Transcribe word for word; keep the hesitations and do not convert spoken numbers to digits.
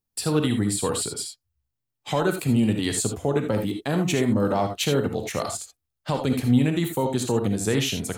Utility Resources. Heart of Community is supported by the M J Murdoch Charitable Trust, helping community-focused organizations